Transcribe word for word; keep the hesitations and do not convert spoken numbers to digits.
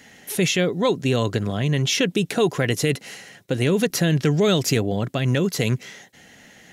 Fisher wrote the organ line and should be co-credited, but they overturned the royalty award by noting